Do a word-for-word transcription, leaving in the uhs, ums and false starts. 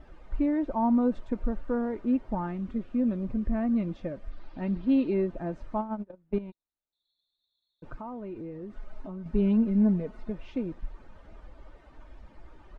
appears almost to prefer equine to human companionship, and he is as fond of being the collie is of being in the midst of sheep.